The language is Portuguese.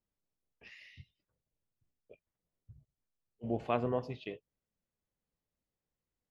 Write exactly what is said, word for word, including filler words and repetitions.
O Mufasa eu não assisti.